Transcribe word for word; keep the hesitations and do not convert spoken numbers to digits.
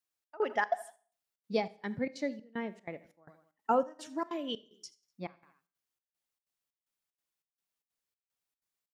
Oh, it does? Yes, I'm pretty sure you and I have tried it before. Oh, that's right. Yeah.